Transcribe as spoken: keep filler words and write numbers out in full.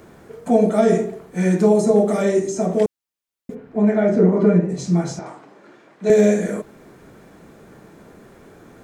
今回、えー、同窓会サポートお願いすることにしました。で